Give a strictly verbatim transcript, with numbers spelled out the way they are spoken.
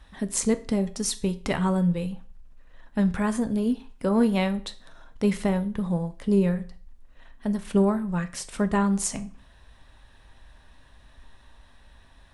had slipped out to speak to Allenby, and presently, going out, they found the hall cleared, and the floor waxed for dancing.